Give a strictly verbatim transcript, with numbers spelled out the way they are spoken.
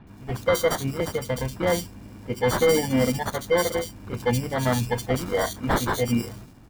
Destaca su iglesia parroquial, que posee una hermosa torre que combina mampostería y sillarería.